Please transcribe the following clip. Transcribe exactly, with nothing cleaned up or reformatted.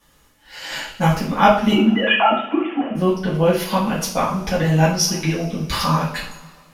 Nach dem Ablegen der Stabsprüfung wirkte Wolfram als Beamter der Landesregierung in Prag.